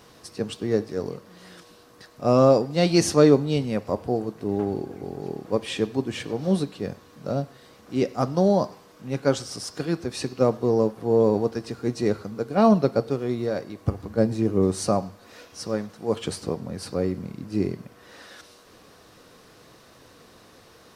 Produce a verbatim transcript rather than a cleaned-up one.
с тем, что я делаю. У меня есть свое мнение по поводу вообще будущего музыки, да, и оно, мне кажется, скрыто всегда было в вот этих идеях андеграунда, которые я и пропагандирую сам своим творчеством и своими идеями.